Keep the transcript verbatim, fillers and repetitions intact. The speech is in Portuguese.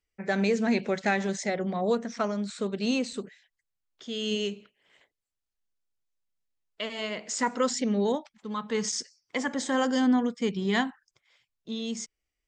da mesma reportagem ou se era uma outra falando sobre isso, que é, se aproximou de uma pessoa. Essa pessoa ela ganhou na loteria e